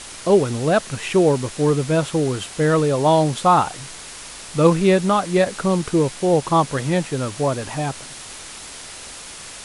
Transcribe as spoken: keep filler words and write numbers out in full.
Owen leapt ashore before the vessel was fairly alongside, though he had not yet come to a full comprehension of what had happened.